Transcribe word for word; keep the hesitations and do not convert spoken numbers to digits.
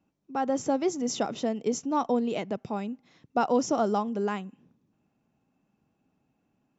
but the service disruption is not only at the point but also along the line